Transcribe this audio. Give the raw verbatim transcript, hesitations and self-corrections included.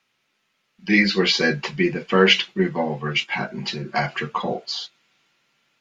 These were said to be the first revolvers patented after Colt's.